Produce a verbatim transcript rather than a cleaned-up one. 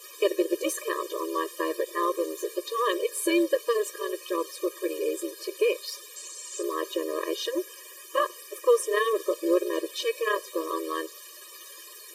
get a bit of a discount on my favourite albums at the time. It seemed that those kind of jobs were pretty easy to get for my generation. But, of course, now we've got the automated checkouts, we've got online